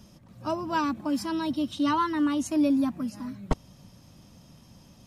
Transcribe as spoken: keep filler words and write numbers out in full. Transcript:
अब बा पैसा नहीं के खियावा ना माई से ले लिया पैसा।